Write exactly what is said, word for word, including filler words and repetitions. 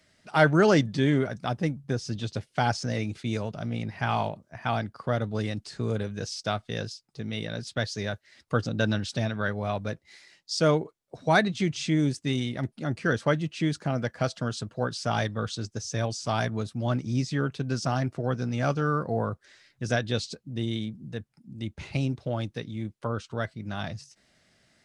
I really do. I think this is just a fascinating field. I mean, how how incredibly intuitive this stuff is to me, and especially a person that doesn't understand it very well. But so why did you choose the, I'm, I'm curious, why did you choose kind of the customer support side versus the sales side? Was one easier to design for than the other, or is that just the the the pain point that you first recognized?